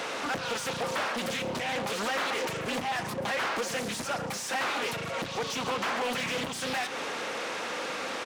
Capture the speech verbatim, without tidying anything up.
Reciprocate, you ain't related. We have the papers and you suckers hate it. What you gon' do when we get loose in that?